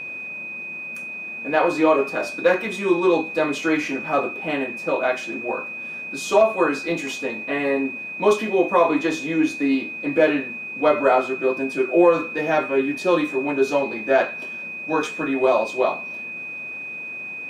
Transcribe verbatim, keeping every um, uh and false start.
And that was the auto test. But that gives you a little demonstration of how the pan and tilt actually work. The software is interesting, and most people will probably just use the embedded web browser built into it, or they have a utility for Windows only that works pretty well as well.